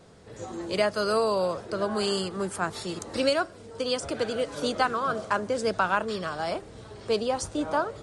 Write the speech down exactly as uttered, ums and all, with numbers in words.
Era todo, todo muy, muy fácil. Primero tenías que pedir cita, ¿no? Antes de pagar ni nada, ¿eh? Pedías cita